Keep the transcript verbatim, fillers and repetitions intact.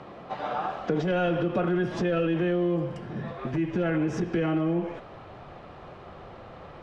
Takže do Pardubic přijel Liviu Dieter Nesipianou.